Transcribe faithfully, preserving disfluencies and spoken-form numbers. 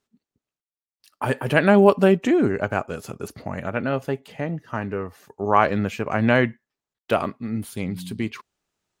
I I don't know what they do about this at this point. I don't know if they can kind of right in the ship. I know Dutton seems to Mm. be tr